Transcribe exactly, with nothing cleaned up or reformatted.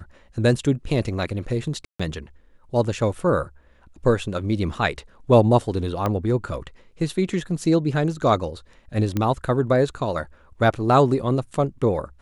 and then stood panting like an impatient steam engine, while the chauffeur, a person of medium height, well muffled in his automobile coat, his features concealed behind his goggles, and his mouth covered by his collar, rapped loudly on the front door,